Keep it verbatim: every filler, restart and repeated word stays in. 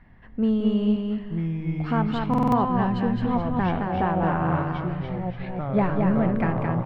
มีความชอบนะชื่นชอบแต่แต่ละอย่างไม่เหมือนกัน